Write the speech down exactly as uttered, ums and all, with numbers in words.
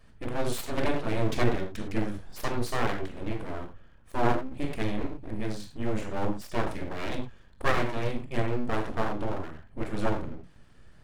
It was evidently intended to give some sign to the Negro, for he came, in his usual stealthy way, quietly in by the hall door, which was open.